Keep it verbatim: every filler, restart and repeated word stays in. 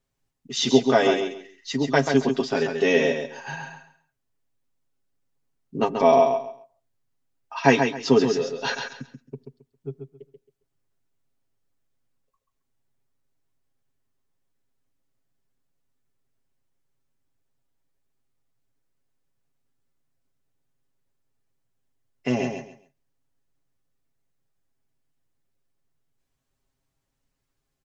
よん、ごかい、よん、ごかいそういうことされて、なんか、はい、そうです。ええ、